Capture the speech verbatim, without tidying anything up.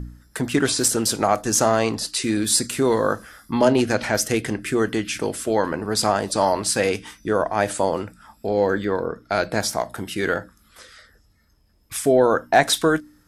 computer systems are not designed to secure money that has taken pure digital form and resides on, say, your iPhone or your uh, desktop computer. For experts,